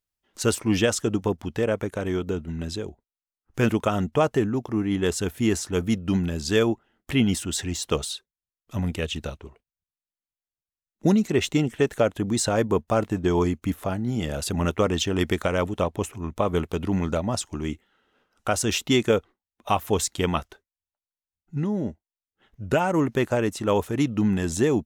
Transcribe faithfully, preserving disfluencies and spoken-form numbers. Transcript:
să slujească după puterea pe care i-o dă Dumnezeu, pentru ca în toate lucrurile să fie slăvit Dumnezeu prin Iisus Hristos. Am încheiat citatul. Unii creștini cred că ar trebui să aibă parte de o epifanie asemănătoare celei pe care a avut apostolul Pavel pe drumul Damascului, ca să știe că a fost chemat. Nu! Darul pe care ți l-a oferit Dumnezeu